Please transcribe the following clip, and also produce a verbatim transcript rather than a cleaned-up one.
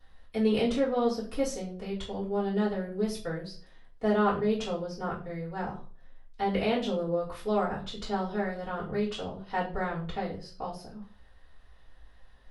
In the intervals of kissing they told one another in whispers that Aunt Rachel was not very well, and Angela woke Flora to tell her that Aunt Rachel had bronchitis also.